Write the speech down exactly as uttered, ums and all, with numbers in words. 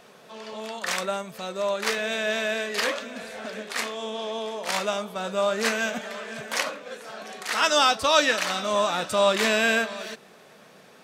عالم فدای یک تو، عالم فدای من و عطای من و عطای